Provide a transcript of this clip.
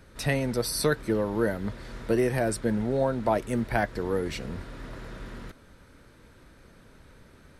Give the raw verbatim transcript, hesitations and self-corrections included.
Contains a circular rim, but it has been worn by impact erosion.